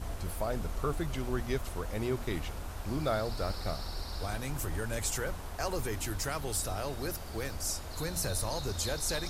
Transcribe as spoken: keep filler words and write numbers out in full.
To find the perfect jewelry gift for any occasion, Blue Nile dot com. Planning for your next trip? Elevate your travel style with Quince. Quince has all the jet-setting